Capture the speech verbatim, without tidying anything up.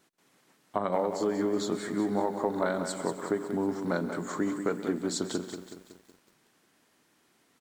I also use a few more commands for quick movement to frequently visited.